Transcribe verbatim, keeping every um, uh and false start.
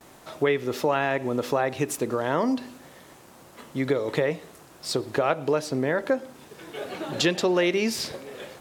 wave the flag. When the flag hits the ground, you go, okay? So God bless America. Gentle ladies,